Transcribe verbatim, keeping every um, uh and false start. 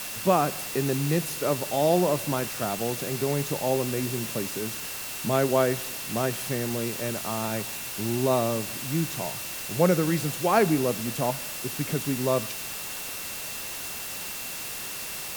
But in the midst of all of my travels and going to all amazing places, my wife, my family, and I love Utah. And one of the reasons why we love Utah is because we love